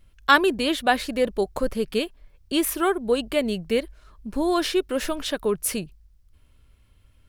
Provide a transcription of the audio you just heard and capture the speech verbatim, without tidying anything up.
আমি দেশবাসীদের পক্ষ থেকে ইসরোর বৈজ্ঞানিকদের ভূয়সী প্রশংসা করছি।